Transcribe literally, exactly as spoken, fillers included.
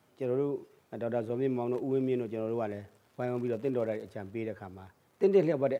ကျွန်တော်တို့ဒေါက်တာဇော်မြင့်မောင်တို့ဦးဝင်းမြင့်တို့ကျွန်တော်တို့ကလည်းဝိုင်းဝန်းပြီးတော့တင့်တော်တဲ့အကြံပေးတဲ့ခါမှာတင့်တက်လျက်ပတ်တဲ့